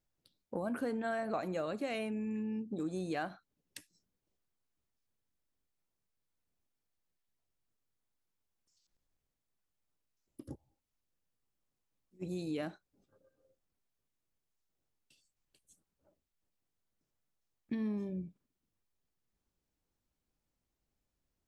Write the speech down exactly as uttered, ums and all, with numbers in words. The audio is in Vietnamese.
Ủa anh Khuynh ơi, gọi nhỡ cho em vụ gì vậy? Vụ gì vậy? Ừ,